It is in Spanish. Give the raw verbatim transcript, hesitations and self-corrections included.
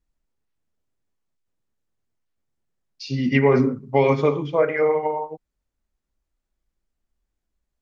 Sí, y vos, vos sos usuario,